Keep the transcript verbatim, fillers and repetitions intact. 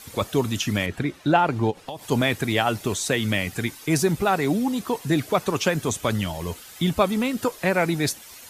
quattordici metri, largo otto metri, alto sei metri, esemplare unico del quattrocento spagnolo. Il pavimento era rivestito